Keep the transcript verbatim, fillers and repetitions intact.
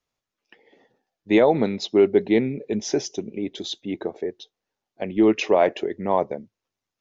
The omens will begin insistently to speak of it, and you'll try to ignore them.